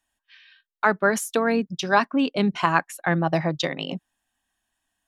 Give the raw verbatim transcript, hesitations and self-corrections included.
Our birth story directly impacts our motherhood journey.